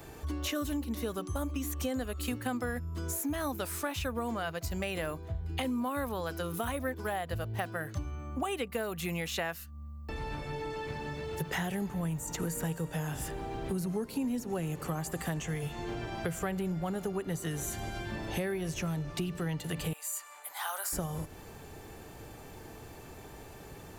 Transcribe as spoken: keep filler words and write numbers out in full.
Children can feel the bumpy skin of a cucumber, smell the fresh aroma of a tomato, and marvel at the vibrant red of a pepper. Way to go, Junior Chef! The pattern points to a psychopath who is working his way across the country. Befriending one of the witnesses, Harry is drawn deeper into the case and how to solve